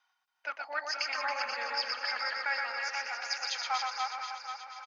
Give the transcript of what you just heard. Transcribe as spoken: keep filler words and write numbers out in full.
The quartz camera windows were covered by lens caps which popped.